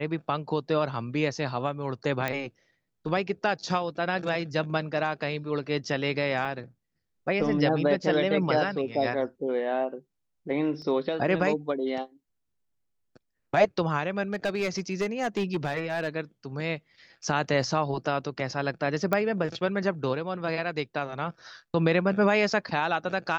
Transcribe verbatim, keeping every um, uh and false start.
भी पंख होते और हम भी ऐसे हवा में उड़ते भाई, तो भाई कितना अच्छा होता ना भाई, जब मन करा कहीं भी उड़ के चले गए यार। भाई ऐसे तुम यार जमीन पे बैठे चलने में बैठे क्या मजा नहीं है सोचा यार। करते हो यार, लेकिन सोचा अरे तुमने भाई, बहुत बढ़िया है। भाई तुम्हारे मन में कभी ऐसी चीजें नहीं आती कि भाई यार अगर तुम्हें साथ ऐसा होता तो कैसा लगता? जैसे भाई मैं बचपन में जब डोरेमोन वगैरह देखता था ना, तो मेरे मन में भाई ऐसा ख्याल आता था,